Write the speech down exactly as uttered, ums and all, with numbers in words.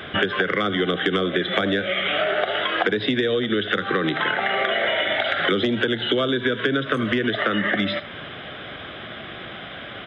Desde Radio Nacional de España, preside hoy nuestra crónica. Los intelectuales de Atenas también están tristes.